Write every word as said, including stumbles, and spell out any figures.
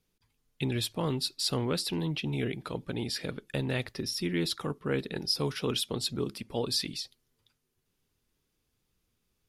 In response, some Western engineering companies have enacted serious corporate and social responsibility policies.